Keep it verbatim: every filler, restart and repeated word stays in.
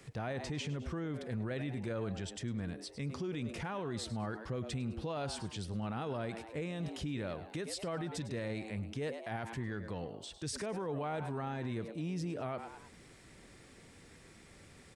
Dietitian approved and ready to go in just two minutes, including Calorie Smart, Protein Plus, which is the one I like, and Keto. Get started today and get after your goals. Discover a wide variety of easy options.